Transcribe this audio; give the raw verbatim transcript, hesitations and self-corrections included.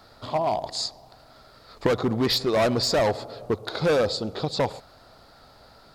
heart. For I could wish that I myself were cursed and cut off